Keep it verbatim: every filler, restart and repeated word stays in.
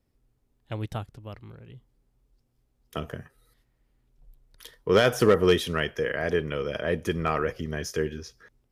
And we talked about him already. Okay. Well, that's the revelation right there. I didn't know that. I did not recognize Sturgis.